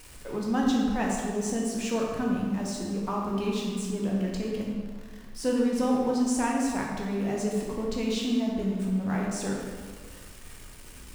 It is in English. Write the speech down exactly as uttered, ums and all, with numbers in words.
but was much impressed with a sense of shortcoming as to the obligations he had undertaken, so the result was as satisfactory as if the quotation had been from the right source.